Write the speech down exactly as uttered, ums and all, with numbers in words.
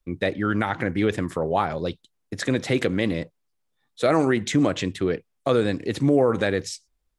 that you're not going to be with him for a while. Like it's going to take a minute. So I don't read too much into it other than it's more that it's